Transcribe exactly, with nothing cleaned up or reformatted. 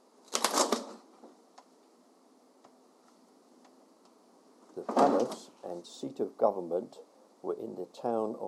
The Panoffs and seat of government were in the town of